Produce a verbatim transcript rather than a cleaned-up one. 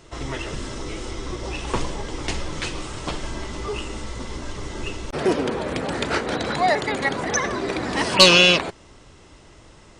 Ой,